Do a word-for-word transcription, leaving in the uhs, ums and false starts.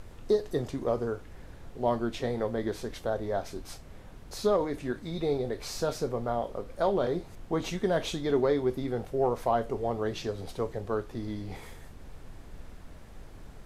it into other longer chain omega six fatty acids. So if you're eating an excessive amount of L A, which you can actually get away with even four or five to one ratios and still convert the